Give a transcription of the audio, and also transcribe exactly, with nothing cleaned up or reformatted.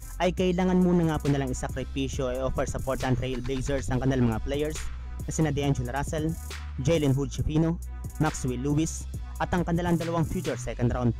ay kailangan muna nga po nalang isakripisyo ay offer sa Portland Trail Blazers ang kanilang mga players na sina D'Angelo Russell, Jalen Hood-Schifino, Maxwell Lewis at ang kanilang dalawang future second round